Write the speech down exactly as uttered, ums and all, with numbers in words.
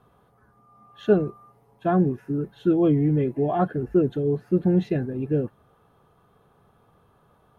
圣詹姆斯是位于美国阿肯色州斯通县的一个非建制地区。